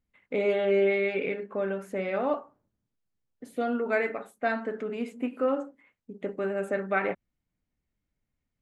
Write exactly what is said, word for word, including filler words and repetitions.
Eh, el Coloseo son lugares bastante turísticos y te puedes hacer varias